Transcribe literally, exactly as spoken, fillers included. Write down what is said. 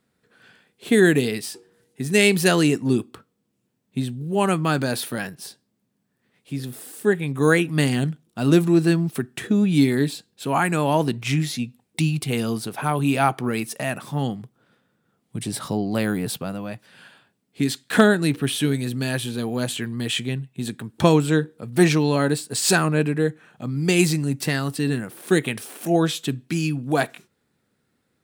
Here it is. His name's Elliot Loop. He's one of my best friends. He's a freaking great man. I lived with him for two years, so I know all the juicy details of how he operates at home, which is hilarious, by the way. He is currently pursuing his master's at Western Michigan. He's a composer, a visual artist, a sound editor, amazingly talented, and a freaking force to be weck.